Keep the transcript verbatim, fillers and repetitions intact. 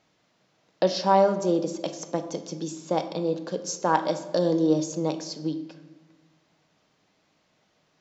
A trial date is expected to be set and it could start as early as next week